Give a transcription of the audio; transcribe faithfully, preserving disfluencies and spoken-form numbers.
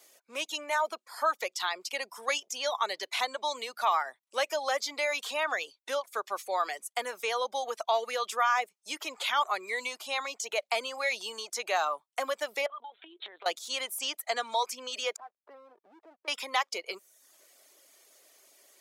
making now the perfect time to get a great deal on a dependable new car. Like a legendary Camry, built for performance and available with all-wheel drive, you can count on your new Camry to get anywhere you need to go. And with available features like heated seats and a multimedia touchscreen, you can stay connected in